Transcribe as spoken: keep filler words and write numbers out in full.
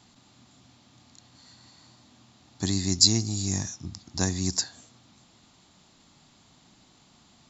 приведение давид